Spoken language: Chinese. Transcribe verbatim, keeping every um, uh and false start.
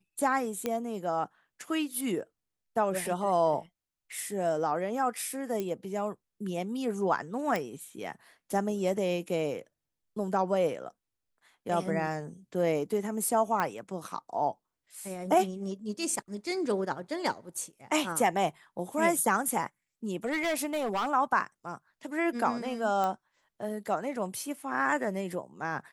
加一些那个炊具，到时对对候对，是老人要吃的也比较绵密软糯一些，咱们也得给弄到位了，要不哎呀你，然对对他们消化也不好。哎呀哎你你你这想的真周到，真了不起哎，姐啊！妹，我忽然哎，想起来，你不是认识那个王老板吗？他不是嗯搞那嗯嗯，个呃搞那种批发的那种嘛，